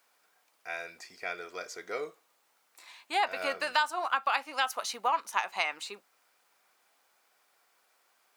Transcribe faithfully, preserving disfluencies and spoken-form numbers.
and he kind of lets her go. Yeah, because um, that's all. But I think that's what she wants out of him. She.